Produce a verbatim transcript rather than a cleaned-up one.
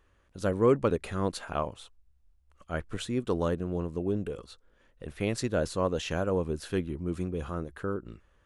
As I rode by the Count's house, I perceived a light in one of the windows, and fancied I saw the shadow of its figure moving behind the curtain.